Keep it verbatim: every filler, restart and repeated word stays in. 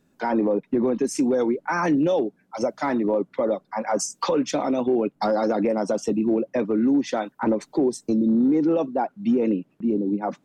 carnival, you're going to see where we are now as a carnival product and as culture on a whole, as again, as I said, the whole evolution. And of course, in the middle of that D N A, D N A we have